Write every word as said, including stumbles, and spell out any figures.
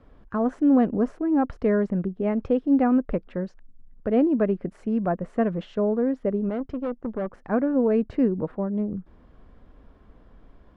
Allison went whistling upstairs and began taking down the pictures, but anybody could see by the set of his shoulders that he meant to get the books out of the way too before noon.